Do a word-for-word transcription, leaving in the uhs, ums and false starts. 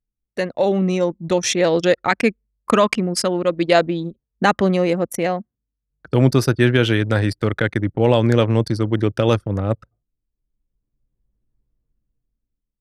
ten O'Neill došiel, že aké kroky musel urobiť, aby naplnil jeho cieľ? K tomuto sa tiež viaže jedna historka, kedy Paula O'Neilla v noci zobudil telefonát